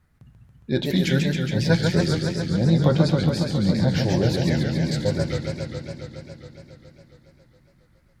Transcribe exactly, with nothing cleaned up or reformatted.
It featured as extras many participants in the actual rescue discovered.